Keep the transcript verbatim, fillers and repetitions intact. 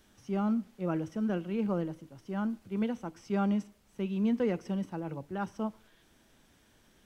evaluación del riesgo de la situación, primeras acciones, seguimiento y acciones a largo plazo,